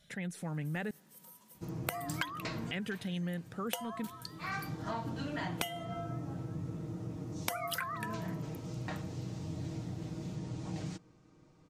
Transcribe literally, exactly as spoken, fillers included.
transforming medicine, entertainment, personal con-